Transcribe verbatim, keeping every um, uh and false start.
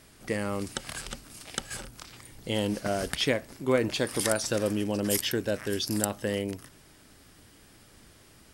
down and uh, check. Go ahead and check the rest of them. You want to make sure that there's nothing